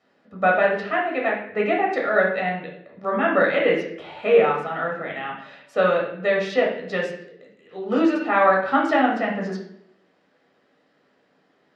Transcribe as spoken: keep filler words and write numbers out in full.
But by the time they get back, they get back to Earth, and remember, it is chaos on Earth right now. So their ship just loses power, comes down on San Francisco